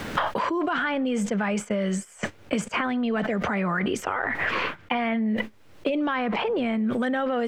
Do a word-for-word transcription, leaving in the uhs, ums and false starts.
who behind these devices is telling me what their priorities are. And in my opinion, Lenovo